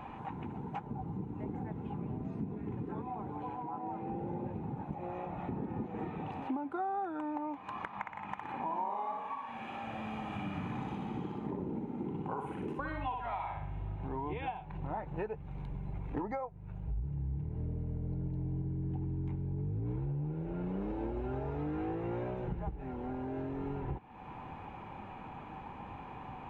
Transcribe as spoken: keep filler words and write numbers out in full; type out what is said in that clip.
My girl. Perfect. Free wheel drive. Yeah. All right, hit it. Here we go.